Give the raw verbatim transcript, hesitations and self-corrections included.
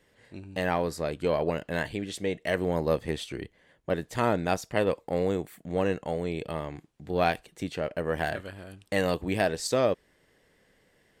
Mm-hmm. And I was like, yo, I want, and I, he just made everyone love history. By the time, that's probably the only one and only um black teacher I've ever had. Ever had. And like we had a sub.